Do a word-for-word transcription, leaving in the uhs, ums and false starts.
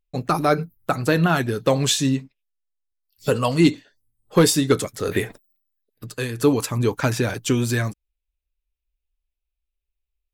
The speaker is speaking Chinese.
大单挡在那里的东西，很容易会是一个转折点。诶，这我长久看下来就是这样。